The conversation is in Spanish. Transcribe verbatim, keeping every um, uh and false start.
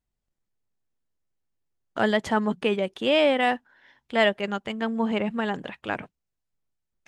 O la chamos que ella quiera. Claro, que no tengan mujeres malandras, claro.